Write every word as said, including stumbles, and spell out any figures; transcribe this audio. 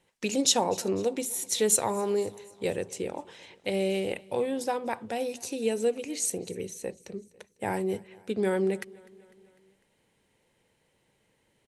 bilinçaltında bir stres anı yaratıyor. Eee, o yüzden be belki yazabilirsin gibi hissettim. Yani bilmiyorum ne